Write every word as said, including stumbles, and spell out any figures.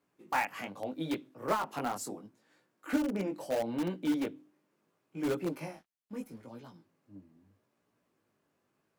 แปดแห่งของอียิปต์ราบพนาศูนย์เครื่องบินของอียิปต์เหลือเพียงแค่ไม่ถึงร้อยลำ